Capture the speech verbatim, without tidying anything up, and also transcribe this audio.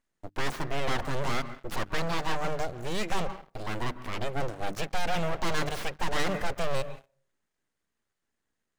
ಉಪವಾಸ ಮಾಡ್ತಾನೆ ಜಪಾನ್ಯಾಗ ಒಂದು ವೀಗನ್ ಇಲ್ಲಾಂದ್ರೆ ಕಡೆಗೊಂದು ವೆಜಿಟೇರಿಯನ್ ಊಟ ಏನಾದ್ರೂ ಸಿಗ್ತದ ಅನ್ಕೋತೀನಿ.